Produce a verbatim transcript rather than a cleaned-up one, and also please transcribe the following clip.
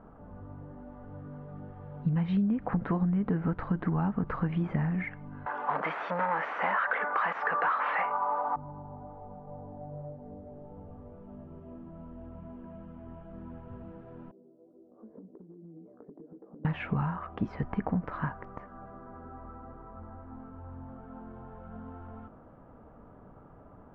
Imaginez contourner de votre doigt votre visage en dessinant un cercle presque parfait. Ressentez les muscles de votre mâchoire qui se décontractent.